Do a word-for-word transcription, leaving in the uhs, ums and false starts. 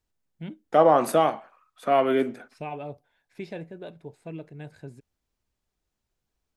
م? طبعا صعب، صعب جدا. صعب قوي. في شركات بقى بتوفر لك انها تخزن